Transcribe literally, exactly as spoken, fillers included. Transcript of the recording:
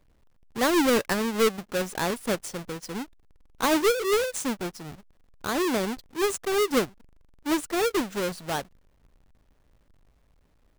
Now you're angry because I said simpleton. I didn't mean simpleton. I meant misguided. Misguided rosebud.